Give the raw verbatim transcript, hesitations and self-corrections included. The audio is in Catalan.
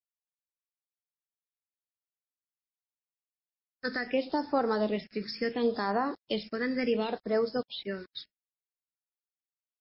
Sota aquesta forma de restricció tancada es poden derivar preus d'opcions.